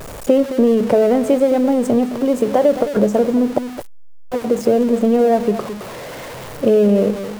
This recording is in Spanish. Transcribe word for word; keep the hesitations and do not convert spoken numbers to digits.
Sí, mi carrera en sí se llama diseño publicitario, pero es algo muy parecido al diseño gráfico. Eh,